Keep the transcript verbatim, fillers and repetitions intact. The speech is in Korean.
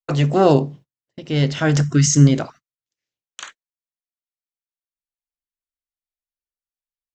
가지고 되게 잘 듣고 있습니다.